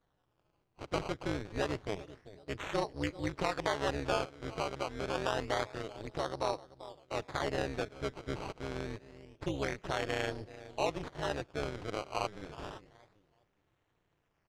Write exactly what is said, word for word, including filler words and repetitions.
Specifically, the other thing. It's still, we, we talk about running backs, we talk about middle linebackers, we talk about a tight end that fits this scheme, two-way tight end, all these kind of things that are obvious.